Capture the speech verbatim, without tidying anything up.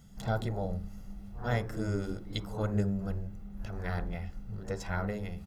เช้ากี่โมงไม่คืออีกคนนึงมันทำงานไงมันจะเช้าได้ไง